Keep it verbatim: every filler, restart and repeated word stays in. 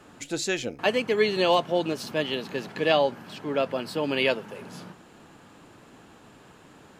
decision. I think the reason they're upholding the suspension is because Goodell screwed up on so many other things.